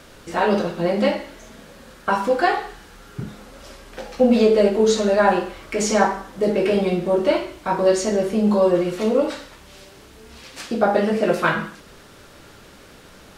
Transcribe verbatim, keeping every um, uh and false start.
Está lo transparente, azúcar, un billete de curso legal que sea de pequeño importe, a poder ser de cinco o de diez euros, y papel de celofán.